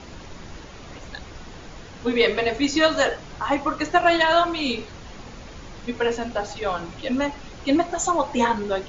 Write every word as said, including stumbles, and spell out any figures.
Ahí está. Muy bien, beneficios de... Ay, ¿por qué está rayado mi, mi presentación? ¿Quién me, quién me está saboteando aquí?